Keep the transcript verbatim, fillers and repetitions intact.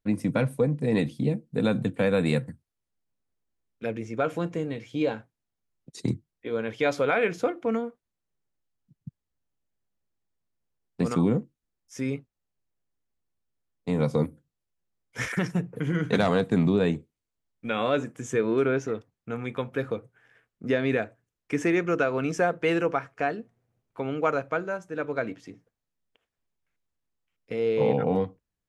principal fuente de energía de la- del planeta Tierra. La principal fuente de energía. Sí, Digo, energía solar, el sol, pues no. ¿O ¿estás no? seguro? Sí. Tienes razón. Era ponerte en duda ahí. No, sí estoy seguro, eso. No es muy complejo. Ya, mira. ¿Qué serie protagoniza Pedro Pascal como un guardaespaldas del apocalipsis? Eh, no. Oh,